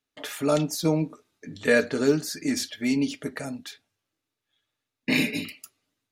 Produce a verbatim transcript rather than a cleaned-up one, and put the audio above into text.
Fortpflanzung der Drills ist wenig bekannt.